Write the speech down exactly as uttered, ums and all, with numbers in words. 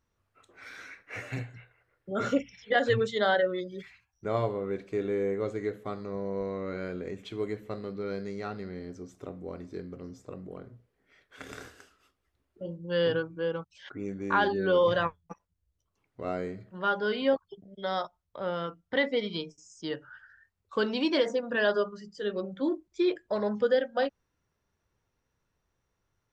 Ti piace cucinare quindi? No, ma perché le cose che fanno, eh, le- il cibo che fanno do- negli anime sono strabuoni, sembrano strabuoni. È vero, è vero. Quindi, Allora, vai. vado io con eh, preferiresti condividere sempre la tua posizione con tutti o non poter mai